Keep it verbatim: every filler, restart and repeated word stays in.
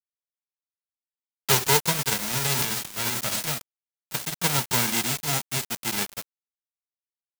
Tocó con tremenda y inesperada pasión, así como con lirismo y sutileza.